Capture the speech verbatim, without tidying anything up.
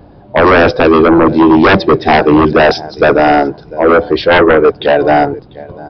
آیا از طریق مدیریت به تغییر دست زدند؟ آیا فشار وارد کردند؟